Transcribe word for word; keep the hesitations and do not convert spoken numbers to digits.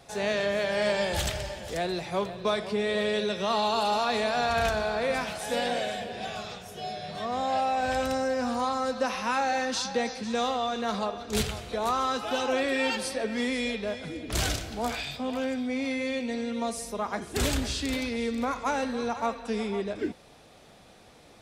يا الحبك الغاية يا حسين هذا حشدك لو نهر يتكاثر بسبيله محرمين المصرع تمشي مع العقيلة